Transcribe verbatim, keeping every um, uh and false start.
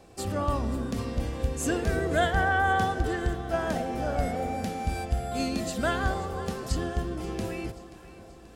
Strong, surrounded by love, each mountain